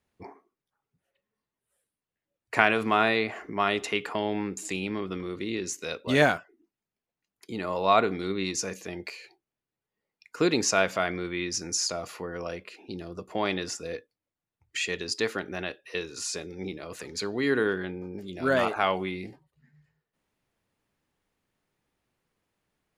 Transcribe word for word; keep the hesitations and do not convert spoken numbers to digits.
kind of my my take home theme of the movie is that, like, yeah, you know, a lot of movies, I think, including sci-fi movies and stuff, where, like, you know, the point is that shit is different than it is, and, you know, things are weirder, and, you know, right. not how we